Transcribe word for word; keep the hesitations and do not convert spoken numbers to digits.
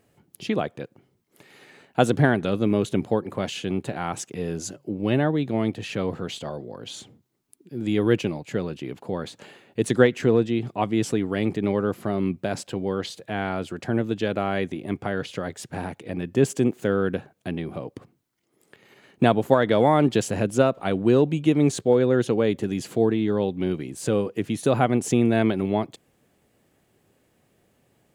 She liked it. As a parent, though, the most important question to ask is, when are we going to show her Star Wars? The original trilogy, of course. It's a great trilogy, obviously ranked in order from best to worst as Return of the Jedi, The Empire Strikes Back, and a distant third, A New Hope. Now, before I go on, just a heads up, I will be giving spoilers away to these forty-year-old movies. So if you still haven't seen them and want to